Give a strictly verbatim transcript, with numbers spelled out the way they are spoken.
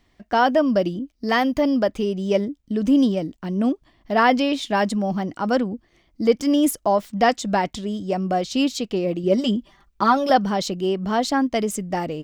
ಕಾದಂಬರಿ ಲ್ಯಾಂಥನ್ ಬಥೇರಿಯಲ್ ಲುಧಿನಿಯಲ್ ಅನ್ನು ರಾಜೇಶ್ ರಾಜಮೋಹನ್ ಅವರು ಲಿಟನೀಸ್ ಆಫ್ ಡಚ್ ಬ್ಯಾಟರಿ ಎಂಬ ಶೀರ್ಷಿಕೆಯಡಿಯಲ್ಲಿ ಆಂಗ್ಲ ಭಾಷೆಗೆ ಭಾಷಾಂತರಿಸಿದ್ದಾರೆ.